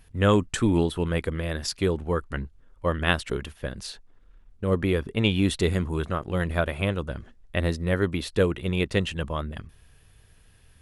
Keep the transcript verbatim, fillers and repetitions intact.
No tools will make a man a skilled workman or master of defense, nor be of any use to him who has not learned how to handle them and has never bestowed any attention upon them.